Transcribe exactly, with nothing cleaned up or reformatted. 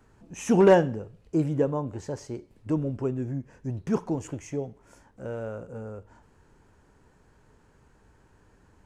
Sur l'Inde, évidemment que ça c'est, de mon point de vue, une pure construction euh, euh,